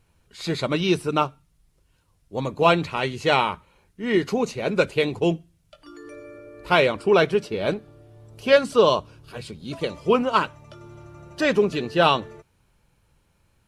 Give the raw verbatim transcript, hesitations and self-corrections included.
是什么意思呢？我们观察一下日出前的天空。太阳出来之前，天色还是一片昏暗，这种景象